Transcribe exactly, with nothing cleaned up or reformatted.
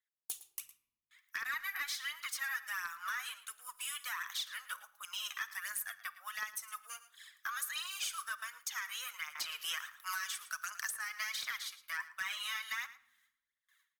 A ranar ashirin da tara ga Mayun dubu biyu da ashirin da uku ne aka rantsar da Bola Tinubu a matsayin shugaban tarayyar Najeriya kuma shugaban ƙasa na sha shida bayan ya